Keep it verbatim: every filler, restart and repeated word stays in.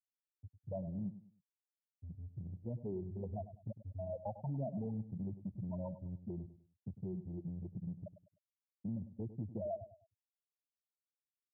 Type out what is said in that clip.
Then, Jeffrey will have to check it out. I'll find out more information from my own sort of security and the community. This is that.